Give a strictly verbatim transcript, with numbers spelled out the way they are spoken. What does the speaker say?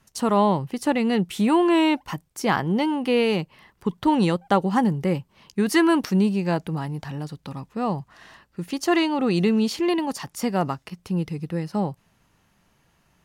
처럼 피처링은 비용을 받지 않는 게 보통이었다고 하는데 요즘은 분위기가 또 많이 달라졌더라고요. 그 피처링으로 이름이 실리는 것 자체가 마케팅이 되기도 해서